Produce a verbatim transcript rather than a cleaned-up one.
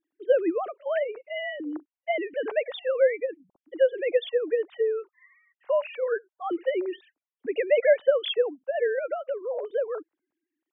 that we want to play, and, and it doesn't make us feel very good. It doesn't make us feel good to fall short on things. We can make ourselves feel better about the roles that we're